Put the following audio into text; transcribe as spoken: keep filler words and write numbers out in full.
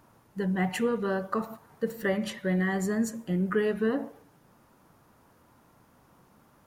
The mature work of the French Renaissance engraver.